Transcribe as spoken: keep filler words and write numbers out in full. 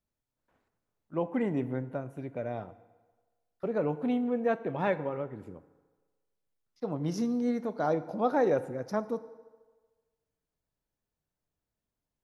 ろくにんで分担するから、それがろくにんぶんであっても早く終わるわけですよ。しかもみじん切りとかああいう細かいやつがちゃんと